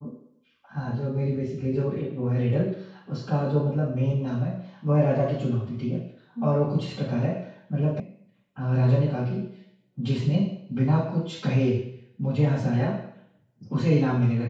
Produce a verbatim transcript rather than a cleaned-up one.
हाँ, जो मेरी बेसिकली जो एक वो है रिडल, उसका जो मतलब मेन नाम है वो है राजा की चुनौती, ठीक है। और वो कुछ इस प्रकार है, मतलब अ, राजा ने कहा कि जिसने बिना कुछ कहे मुझे हंसाया उसे इनाम मिलेगा,